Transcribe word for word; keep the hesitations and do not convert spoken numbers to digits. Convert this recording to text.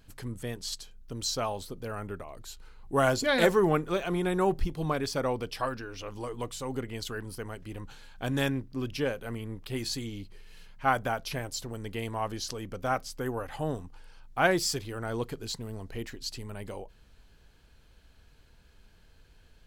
convinced themselves that they're underdogs. Whereas yeah, yeah. everyone, I mean, I know people might have said, oh, the Chargers have looked so good against the Ravens, they might beat them. And then legit, I mean, K C had that chance to win the game, obviously, but that's they were at home. I sit here and I look at this New England Patriots team and I go,